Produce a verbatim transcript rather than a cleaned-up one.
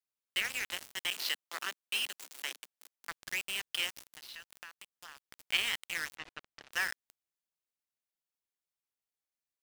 They're your destination for unbeatable things, from premium gifts to show-stopping flowers and irresistible desserts.